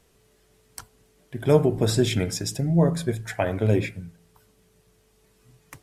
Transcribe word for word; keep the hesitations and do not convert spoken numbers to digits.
The Global Positioning System works with triangulation.